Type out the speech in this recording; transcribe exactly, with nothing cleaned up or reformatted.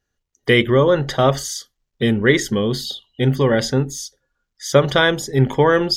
They grow in tufts, in racemose inflorescence, sometimes in corymbs